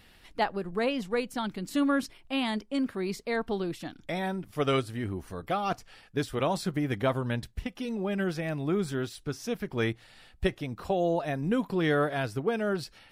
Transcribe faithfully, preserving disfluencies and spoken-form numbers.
That would raise rates on consumers and increase air pollution. And for those of you who forgot, this would also be the government picking winners and losers, specifically picking coal and nuclear as the winners